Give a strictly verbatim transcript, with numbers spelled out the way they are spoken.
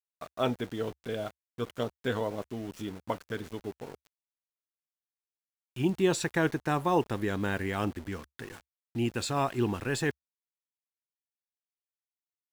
antibiootteja, jotka tehoavat uusiin bakteerisukupolviin. Intiassa käytetään valtavia määriä antibiootteja. Niitä saa ilman reseptiä.